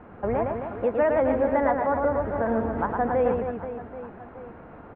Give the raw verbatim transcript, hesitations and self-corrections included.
Y espero que disfruten las fotos, que son bastante difíciles.